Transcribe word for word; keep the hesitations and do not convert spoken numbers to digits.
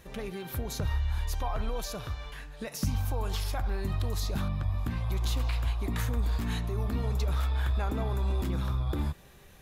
Played the enforcer, Spartan Lawser. Let C four and Shrapnel endorse ya. Your chick, your crew, they all mourned ya. Now no one will mourn ya.